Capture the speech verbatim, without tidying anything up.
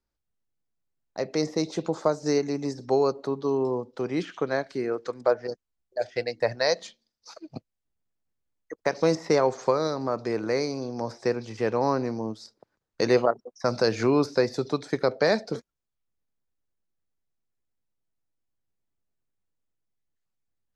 Aí pensei, tipo, fazer ali Lisboa tudo turístico, né? Que eu tô me baseando, achei na internet. Eu quero conhecer Alfama, Belém, Mosteiro de Jerônimos, Elevador de Santa Justa, isso tudo fica perto?